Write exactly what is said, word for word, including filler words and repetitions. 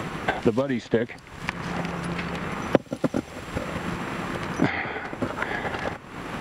the buddy stick.